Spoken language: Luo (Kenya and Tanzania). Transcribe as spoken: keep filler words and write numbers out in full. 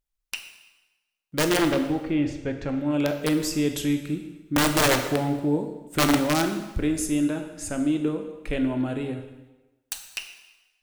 Daniel Ndambuki, Inspector Mwala, M C A Tricky, Mabwa Okwonkwo, Femi One, Prince Inda, Samido, Ken wa Maria.